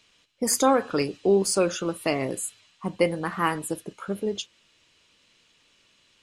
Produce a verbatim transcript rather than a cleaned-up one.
Historically, all social affairs had been in the hands of the privileged